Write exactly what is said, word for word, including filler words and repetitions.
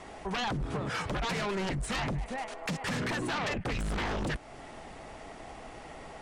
rapper, but I only attack, cause I'm in beast mode.